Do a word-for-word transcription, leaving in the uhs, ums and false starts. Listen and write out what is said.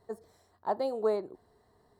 I think with